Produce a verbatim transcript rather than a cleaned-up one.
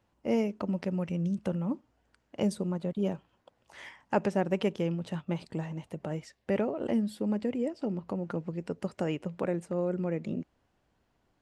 eh, como que morenito, ¿no? En su mayoría. A pesar de que aquí hay muchas mezclas en este país, pero en su mayoría somos como que un poquito tostaditos por el sol, morenitos.